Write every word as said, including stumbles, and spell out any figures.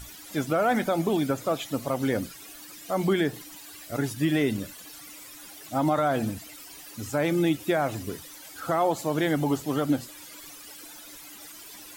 И с дарами там было и достаточно проблем. Там были разделения, аморальность, взаимные тяжбы, хаос во время богослужебных